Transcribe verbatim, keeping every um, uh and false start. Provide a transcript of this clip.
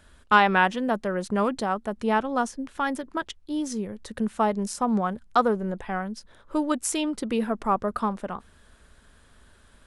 I imagine that there is no doubt that the adolescent finds it much easier to confide in someone other than the parents, who would seem to be her proper confidant.